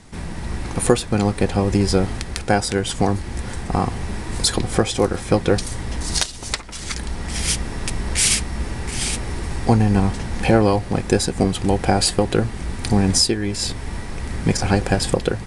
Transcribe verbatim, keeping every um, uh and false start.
But first we're going to look at how these uh, capacitors form. Uh, it's called a first order filter. When in uh, parallel like this, it forms a low pass filter. When in series, it makes a high pass filter.